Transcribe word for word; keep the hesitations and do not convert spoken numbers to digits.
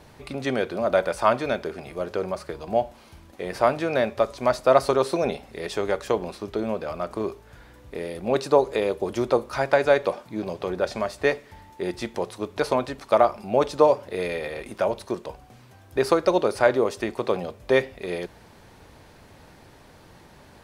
平均寿命というのがだいたいさんじゅうねんというふうに言われておりますけれども、さんじゅうねん経ちましたらそれをすぐに焼却処分するというのではなく、もう一度住宅解体材というのを取り出しましてチップを作って、そのチップからもう一度板を作ると。でそういったことで再利用していくことによって